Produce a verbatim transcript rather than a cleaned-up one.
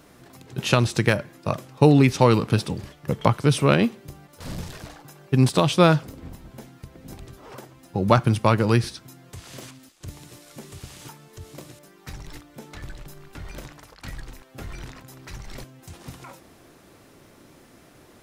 a chance to get that holy toilet pistol. Go back this way. Hidden stash there. Or weapons bag at least.